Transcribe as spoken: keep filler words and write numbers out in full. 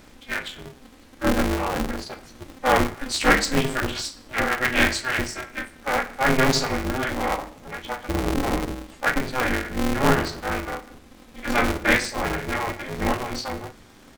injection for the polymorphism. Um, it strikes me from just you know, everyday experience that if uh, I know someone really well and I talk to them on the phone, I can tell you an enormous amount about them because I'm the baseline. I know I'm being normal in someone.